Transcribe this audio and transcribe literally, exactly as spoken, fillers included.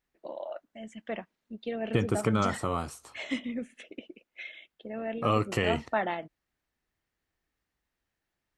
Oh, me desespera y quiero ver Sientes que resultados no ya. das abasto. Sí, quiero ver los Ok, resultados para